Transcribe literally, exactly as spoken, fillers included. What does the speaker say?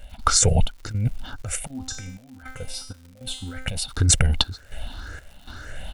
sort can afford to be more reckless than the most reckless of conspirators.